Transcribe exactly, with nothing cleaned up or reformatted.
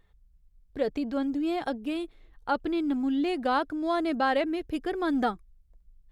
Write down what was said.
प्रतिद्वंद्वियें अग्गें अपने नमुल्ले गाह्क मुहाने बारै में फिकरमंद आं।